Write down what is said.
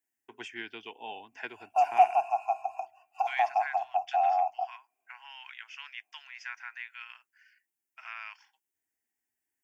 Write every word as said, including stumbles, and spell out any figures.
就不去这种哦态度很差。对，他态度真的很不好。然后有时候你动一下他那个呃